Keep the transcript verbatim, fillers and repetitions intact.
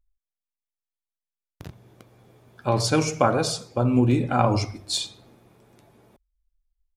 Els seus pares van morir a Auschwitz.